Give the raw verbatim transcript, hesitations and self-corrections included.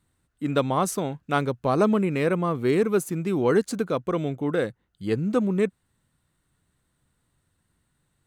இந்த மாசம் நாங்க பல மணி நேரமா வேர்வ சிந்தி உழைச்சதுக்கு அப்புறமும் கூட எந்த முன்னேற்றமும்